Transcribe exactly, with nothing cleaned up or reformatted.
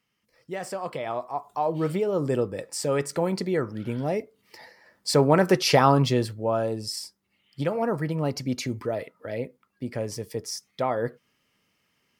Yeah, so okay, I'll, I'll I'll reveal a little bit. So it's going to be a reading light. So one of the challenges was you don't want a reading light to be too bright, right? Because if it's dark,